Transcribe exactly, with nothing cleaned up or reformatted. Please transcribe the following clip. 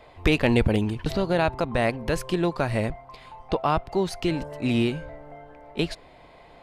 पे करने पड़ेंगे। दोस्तों अगर आपका बैग दस किलो का है तो आपको उसके लिए एक